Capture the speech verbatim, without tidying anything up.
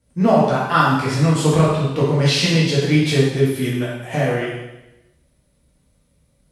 Nota anche, se non soprattutto, come sceneggiatrice del film Harry.